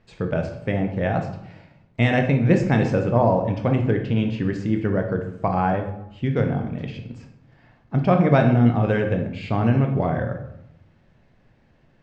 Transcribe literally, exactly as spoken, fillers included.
for Best Fan Cast. And I think this kind of says it all. In twenty thirteen, she received a record five Hugo nominations. I'm talking about none other than Seanan McGuire.